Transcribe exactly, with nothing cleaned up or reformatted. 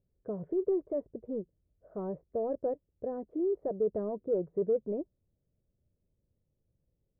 काफी दिलचस्प थी, खास तौर पर प्राचीन सभ्यताओं के एग्जिबिट ने